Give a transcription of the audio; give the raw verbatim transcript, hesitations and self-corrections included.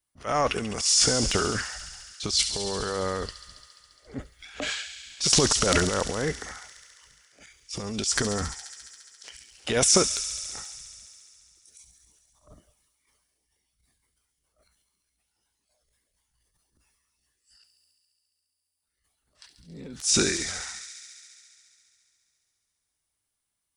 about in the center, just for, uh, just looks better that way. So I'm just gonna guess it. Let's see.